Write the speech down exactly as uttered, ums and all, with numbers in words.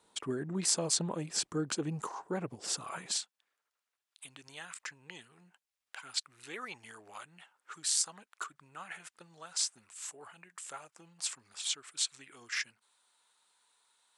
Westward, we saw some icebergs of incredible size, and in the afternoon passed very near one whose summit could not have been less than four hundred fathoms from the surface of the ocean.